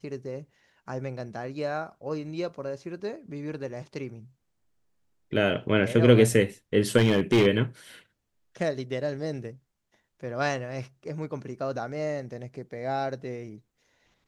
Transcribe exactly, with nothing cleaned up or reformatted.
decirte, a mí me encantaría hoy en día, por decirte, vivir de la streaming. Claro, bueno, yo Pero creo que bueno, ese es el sueño del pibe, ¿no? literalmente. Pero bueno, es, es muy complicado también, tenés que pegarte y,